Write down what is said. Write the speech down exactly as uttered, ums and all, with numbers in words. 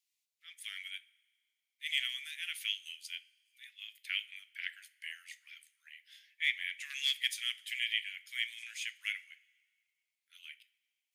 I'm fine with it. And, you know, and the N F L loves it. They love touting the Packers-Bears rivalry. Hey, man, Jordan Love gets an opportunity to claim ownership right away. I like it.